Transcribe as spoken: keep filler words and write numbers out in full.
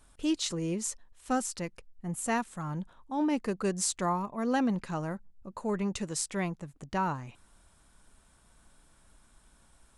Peach leaves, fustic, and saffron all make a good straw or lemon color according to the strength of the dye.